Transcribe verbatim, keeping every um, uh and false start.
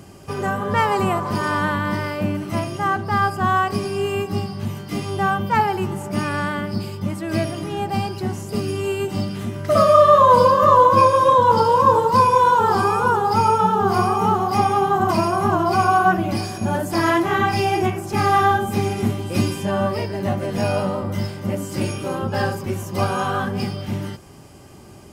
The merrily on high and hang the bells on ring. The verily the sky is riven with angels sing. Gloria, Hosanna in excelsis. It's so below, below, the street bells be swung in.